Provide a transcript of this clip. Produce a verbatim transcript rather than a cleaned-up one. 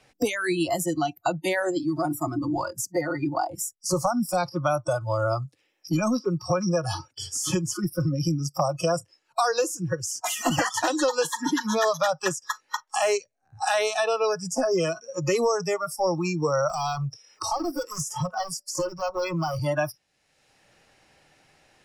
Berry as in like a bear that you run from in the woods, berry-wise. So fun fact about that, Moira. You know who's been pointing that out since we've been making this podcast? Our listeners. Tons of listener email about this. I, I I don't know what to tell you. They were there before we were. Um, part of it is that I've said it that way in my head. I've